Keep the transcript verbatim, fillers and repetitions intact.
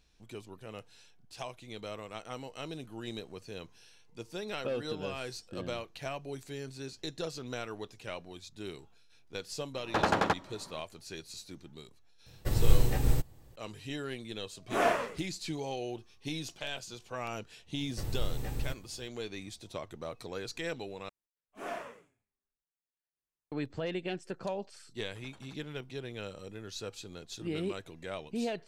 because we're kind of talking about it. I, I'm I'm in agreement with him. The thing I Both realize yeah. about Cowboy fans is it doesn't matter what the Cowboys do, that somebody is going to be pissed off and say it's a stupid move. So I'm hearing, you know, some people, he's too old, he's past his prime, he's done. Kind of the same way they used to talk about Calais Campbell when I. We played against the Colts. Yeah, he, he ended up getting a, an interception that should have yeah, been he, Michael Gallup's. He had